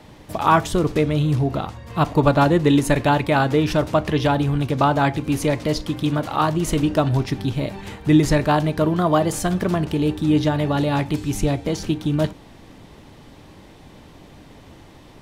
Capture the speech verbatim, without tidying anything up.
आठ सौ रुपये में ही होगा। आपको बता दें, दिल्ली सरकार के आदेश और पत्र जारी होने के बाद आरटीपीसीआर टेस्ट की कीमत आधी से भी कम हो चुकी है। दिल्ली सरकार ने कोरोना वायरस संक्रमण के लिए किए जाने वाले आरटीपीसीआर टेस्ट की कीमत